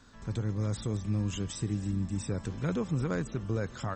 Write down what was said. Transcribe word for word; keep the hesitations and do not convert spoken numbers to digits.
которая была создана уже в середине десятых годов, называется Black Heart.